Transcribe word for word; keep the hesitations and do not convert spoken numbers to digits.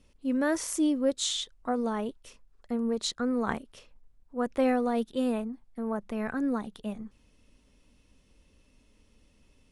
You must see which are like and which unlike, what they are like in and what they are unlike in.